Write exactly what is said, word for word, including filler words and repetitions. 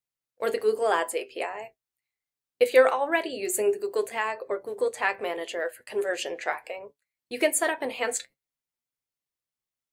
or the Google Ads A P I. If you're already using the Google Tag or Google Tag Manager for conversion tracking, you can set up enhanced